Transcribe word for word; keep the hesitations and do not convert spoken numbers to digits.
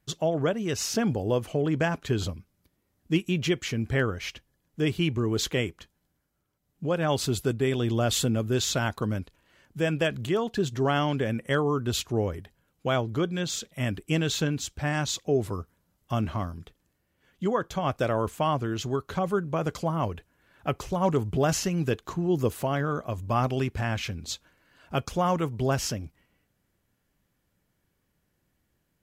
was already a symbol of holy baptism. The Egyptian perished. The Hebrew escaped. What else is the daily lesson of this sacrament than that guilt is drowned and error destroyed, while goodness and innocence pass over unharmed? You are taught that our fathers were covered by the cloud, a cloud of blessing that cooled the fire of bodily passions, a cloud of blessing